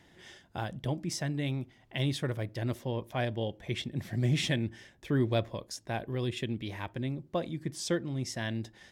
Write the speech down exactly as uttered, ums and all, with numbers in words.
Uh, don't be sending any sort of identifiable patient information through webhooks. That really shouldn't be happening, but you could certainly send